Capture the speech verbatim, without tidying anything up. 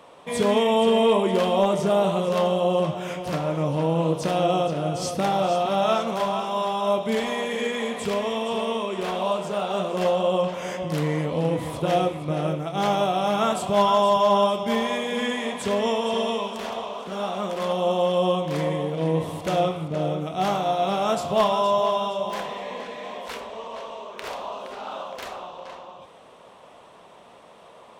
تو یا زهرا تنها تر از تنها، بی تو یا زهرا می افتم من از پا، بی تو زهرا می افتم من از پا.